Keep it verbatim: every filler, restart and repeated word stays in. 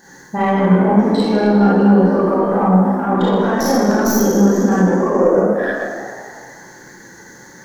来我们公司去跟呃英文做沟通，然后就发现当时英文是蛮不够的。